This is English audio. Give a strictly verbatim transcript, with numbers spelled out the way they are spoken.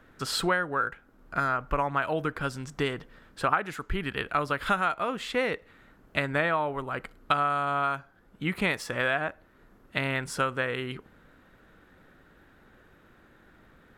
a swear word, uh, but all my older cousins did. So I just repeated it. I was like, haha, oh shit. And they all were like, uh, you can't say that. And so they